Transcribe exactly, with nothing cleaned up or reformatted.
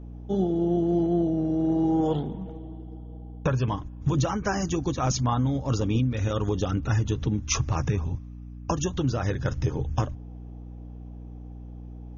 तर्जुमा, वो जानता है जो कुछ आसमानों और जमीन में है, और वो जानता है जो तुम छुपाते हो और जो तुम जाहिर करते हो, और